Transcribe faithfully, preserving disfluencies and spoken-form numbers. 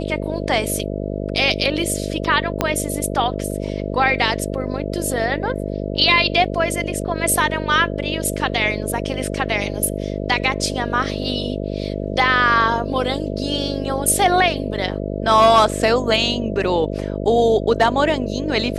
O que acontece? É, eles ficaram com esses estoques guardados por muitos anos e aí depois eles começaram a abrir os cadernos, aqueles cadernos da Gatinha Marie, da Moranguinho, você lembra? Nossa, eu lembro. O, o da Moranguinho, ele